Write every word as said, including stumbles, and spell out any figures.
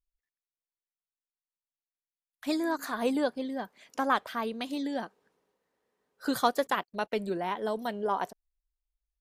ให้เลือกค่ะให้เลือกให้เลือกตลาดไทยไม่ให้เลือกคือเขาจะจัดมาเป็นอยู่แล้วแล้วมันเราอาจจะ